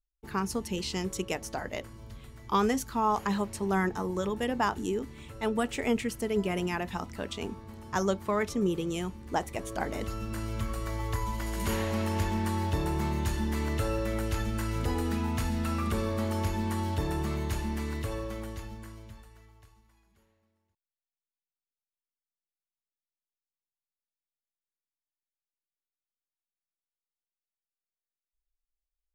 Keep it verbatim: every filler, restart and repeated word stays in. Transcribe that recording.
consultation to get started. On this call, I hope to learn a little bit about you and what you're interested in getting out of health coaching. I look forward to meeting you. Let's get started.